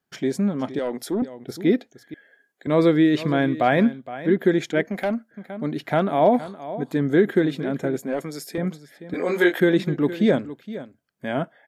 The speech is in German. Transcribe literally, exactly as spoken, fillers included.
schließen und mache die Augen zu. Das geht. Genauso wie ich mein Bein willkürlich strecken kann. Und ich kann auch mit dem willkürlichen Anteil des Nervensystems den unwillkürlichen blockieren. Ja,